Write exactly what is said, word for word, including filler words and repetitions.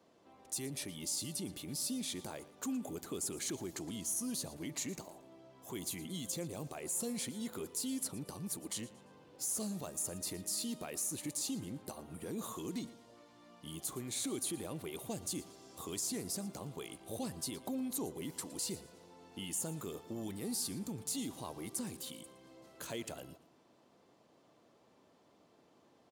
坚持以习近平新时代中国特色社会主义思想为指导，汇聚一千两百三十一个基层党组织，三万三千七百四十七名党员合力，以村社区两委换届和县乡党委换届工作为主线，以三个五年行动计划为载体，开展